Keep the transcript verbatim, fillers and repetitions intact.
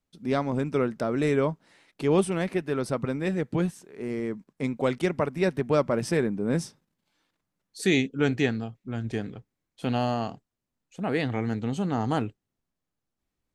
digamos, dentro del tablero, que vos una vez que te los aprendés, después eh, en cualquier partida te puede aparecer, ¿entendés? Sí, lo entiendo, lo entiendo. Suena, suena bien realmente, no suena nada mal.